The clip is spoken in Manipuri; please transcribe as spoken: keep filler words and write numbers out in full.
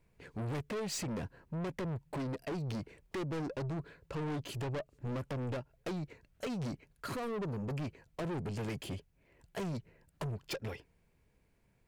ꯋꯦꯇꯔꯁꯤꯡꯅ ꯃꯇꯝ ꯀꯨꯏꯅ ꯑꯩꯒꯤ ꯇꯦꯕꯜ ꯑꯗꯨ ꯊꯧꯑꯣꯏꯈꯤꯗꯕ ꯃꯇꯝꯗ ꯑꯩ ꯑꯩꯒꯤ ꯈꯥꯡꯕ ꯉꯝꯕꯒꯤ ꯑꯔꯣꯏꯕꯗ ꯂꯩꯈꯤ꯫ ꯑꯩ ꯑꯃꯨꯛ ꯆꯠꯂꯣꯏ꯫